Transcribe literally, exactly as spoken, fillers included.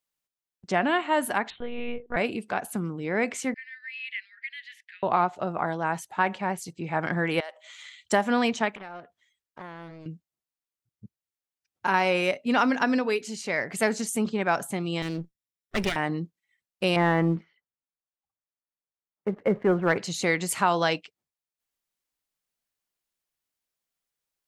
Jenna has actually, right? You've got some lyrics you're going to read, and we're going to just go off of our last podcast. If you haven't heard it yet, definitely check it out. Um, I, you know, I'm, I'm going to wait to share because I was just thinking about Simeon again, and it, it feels right to share just how like